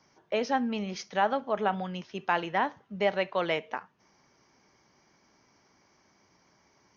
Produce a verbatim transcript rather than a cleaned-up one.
Es administrado por la Municipalidad de Recoleta.